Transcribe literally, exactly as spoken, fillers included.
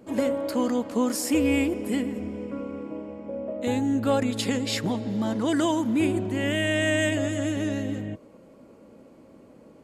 تو رو پرسیده، انگاری چشمان منو لو میده.